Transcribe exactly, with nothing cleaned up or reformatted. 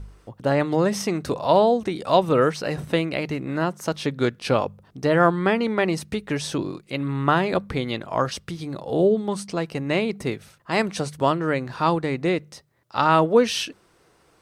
that I am listening to all the others, I think I did not such a good job. There are many, many speakers who, in my opinion, are speaking almost like a native. I am just wondering how they did. I wish